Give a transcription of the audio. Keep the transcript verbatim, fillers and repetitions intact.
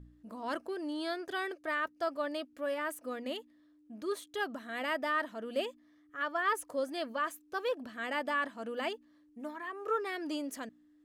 घरको नियन्त्रण प्राप्त गर्ने प्रयास गर्ने दुष्ट भाँडादारहरूले आवास खोज्ने वास्तविक भाँडादारहरूलाई नराम्रो नाम दिन्छन्।